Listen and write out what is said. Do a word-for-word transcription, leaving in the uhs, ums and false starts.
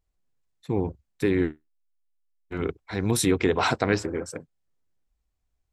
そうっていう、はい、もしよければ試してみてください。